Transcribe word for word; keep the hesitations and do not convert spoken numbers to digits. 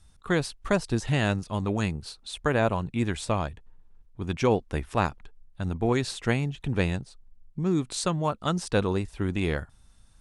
Chris pressed his hands on the wings, spread out on either side. With a jolt they flapped, and the boy's strange conveyance moved somewhat unsteadily through the air.